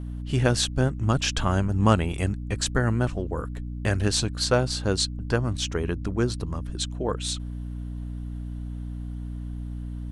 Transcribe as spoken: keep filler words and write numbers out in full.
He has spent much time and money in experimental work, and his success has demonstrated the wisdom of his course.